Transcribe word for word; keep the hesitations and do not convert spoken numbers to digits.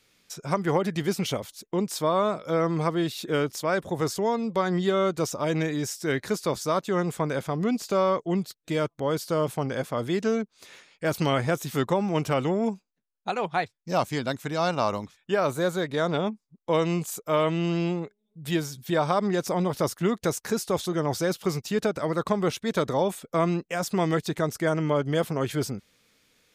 haben wir heute die Wissenschaft. Und zwar ähm, habe ich äh, zwei Professoren bei mir. Das eine ist äh, Christoph Saatjoen von der F H Münster und Gerd Beuster von der F H Wedel. Erstmal herzlich willkommen und hallo. Hallo, hi. Ja, vielen Dank für die Einladung. Ja, sehr, sehr gerne. Und ähm, wir, wir haben jetzt auch noch das Glück, dass Christoph sogar noch selbst präsentiert hat, aber da kommen wir später drauf. Ähm, erstmal möchte ich ganz gerne mal mehr von euch wissen.